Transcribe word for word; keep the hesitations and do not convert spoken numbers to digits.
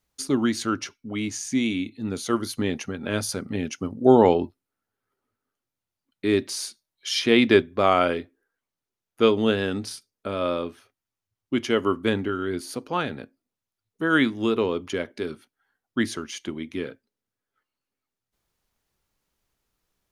the research we see in the service management and asset management world, it's shaded by the lens of whichever vendor is supplying it. Very little objective research do we get.